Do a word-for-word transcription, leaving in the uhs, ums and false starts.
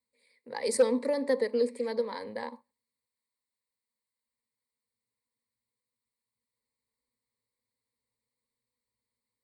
Vai, son pronta per l'ultima domanda.